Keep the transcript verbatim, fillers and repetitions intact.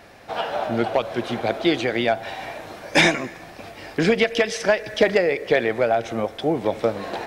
Je ne veux pas de petits papiers, j'ai rien. Je veux dire, quelle serait, quelle est, quelle est, voilà, je me retrouve, enfin...